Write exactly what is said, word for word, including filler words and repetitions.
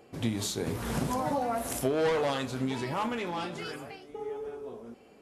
do you sing? Four. Four lines of music. How many lines are in?